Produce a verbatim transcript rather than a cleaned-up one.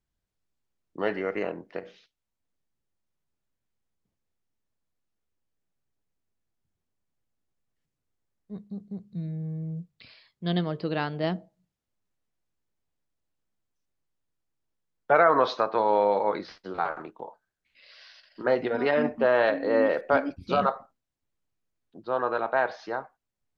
Medio Oriente. Mm, mm, mm, mm. Non è molto grande? Però è uno stato islamico. Medio Ah, Oriente, mi eh, sa di pe- sì. zona, zona della Persia?